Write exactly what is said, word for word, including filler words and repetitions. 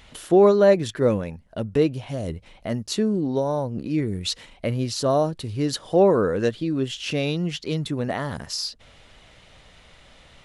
four legs growing, a big head, and two long ears, and he saw to his horror that he was changed into an ass.